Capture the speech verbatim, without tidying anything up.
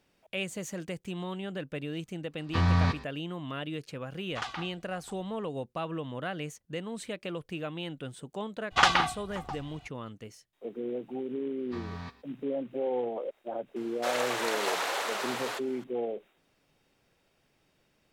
Ese es el testimonio del periodista independiente capitalino Mario Echevarría, mientras su homólogo Pablo Morales denuncia que el hostigamiento en su contra comenzó desde mucho antes. Porque yo cubrí un tiempo las actividades de, de Cristo Cívico